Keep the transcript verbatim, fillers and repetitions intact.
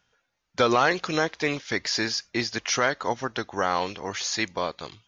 The line connecting fixes is the track over the ground or sea bottom.